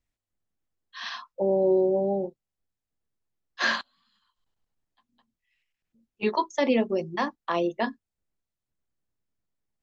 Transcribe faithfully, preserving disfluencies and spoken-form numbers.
어, 일곱 살이라고 했나? 아이가?